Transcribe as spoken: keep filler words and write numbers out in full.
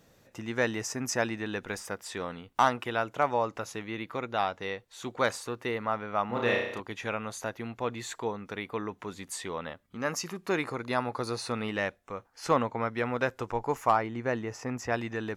i livelli essenziali delle prestazioni. Anche l'altra volta, se vi ricordate, su questo tema avevamo detto che c'erano stati un po' di scontri con l'opposizione. Innanzitutto ricordiamo cosa sono i L E P. Sono, come abbiamo detto poco fa, i livelli essenziali delle